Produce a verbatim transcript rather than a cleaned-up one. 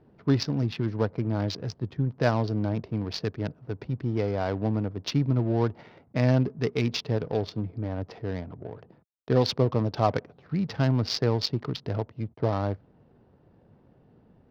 Recently, she was recognized as the two thousand nineteen recipient of the P P A I Woman of Achievement Award and the H. Ted Olson Humanitarian Award. Daryl spoke on the topic, Three Timeless Sales Secrets to Help You Thrive.